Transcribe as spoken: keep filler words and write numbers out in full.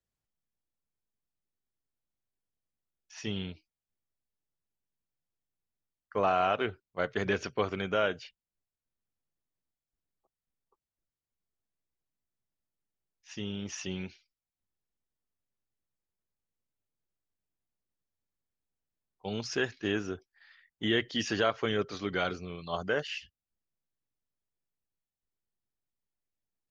Sim, claro. Vai perder essa oportunidade? Sim, sim. Com certeza. E aqui, você já foi em outros lugares no Nordeste?